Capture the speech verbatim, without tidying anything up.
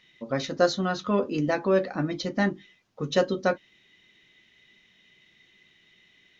Gaixotasun asko hildakoek ametsetan kutsatutako